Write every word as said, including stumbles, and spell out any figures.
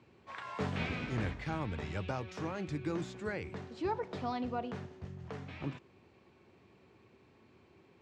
In a comedy about trying to go straight. Did you ever kill anybody?